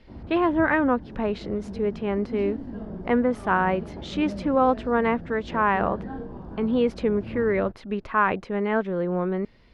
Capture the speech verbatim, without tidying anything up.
She has her own occupations to attend to, and besides, she is too old to run after a child, and he is too mercurial to be tied to an elderly woman.